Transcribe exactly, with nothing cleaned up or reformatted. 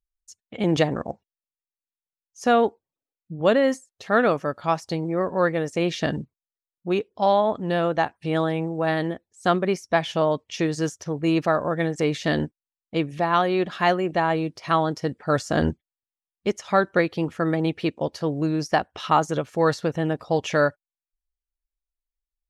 in general. So, what is turnover costing your organization? We all know that feeling when somebody special chooses to leave our organization, a valued, highly valued, talented person. It's heartbreaking for many people to lose that positive force within the culture.